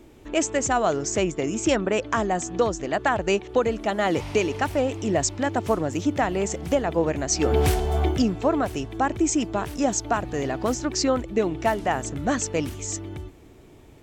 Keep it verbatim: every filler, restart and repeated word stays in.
Este sábado seis de diciembre a las dos de la tarde por el canal Telecafé y las plataformas digitales de la Gobernación. Infórmate, participa y haz parte de la construcción de un Caldas más feliz.